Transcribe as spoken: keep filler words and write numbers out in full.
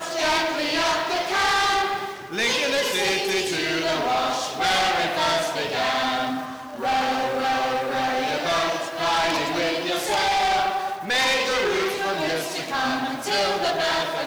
Gently up the Cam, linking the city to the Wash, where it first began. Row, row, row your boat, gliding with your sail, make the route from years to come until the Bedford